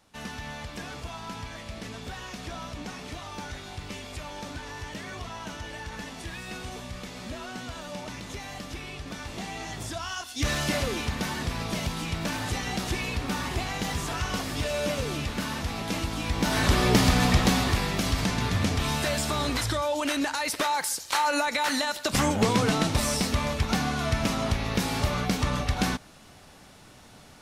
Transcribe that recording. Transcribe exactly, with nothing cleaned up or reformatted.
In the icebox, all I got left the fruit roll-ups.